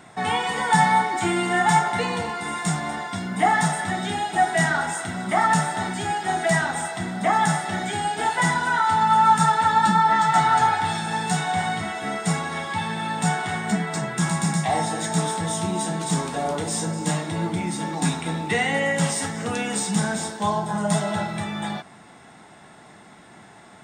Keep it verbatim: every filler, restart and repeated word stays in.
Christmas popper.